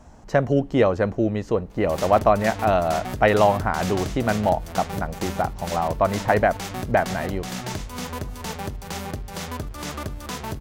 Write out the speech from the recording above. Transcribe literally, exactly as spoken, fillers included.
แชมพูเกี่ยวแชมพูมีส่วนเกี่ยวแต่ว่าตอนนี้เอ่อไปลองหาดูที่มันเหมาะกับหนังศีรษะของเราตอนนี้ใช้แบบแบบไหนอยู่